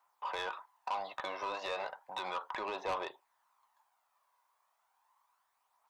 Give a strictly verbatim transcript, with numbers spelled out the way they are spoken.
frère, tandis que Josiane demeure plus réservée.